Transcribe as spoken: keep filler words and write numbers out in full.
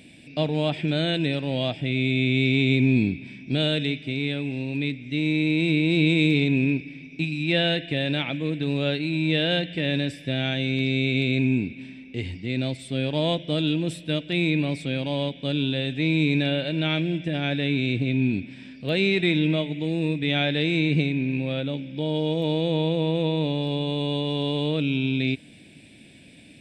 الرحمن الرحيم مالك يوم الدين إياك نعبد وإياك نستعين اهدنا الصراط المستقيم صراط الذين أنعمت عليهم غير المغضوب عليهم ولا الضالين.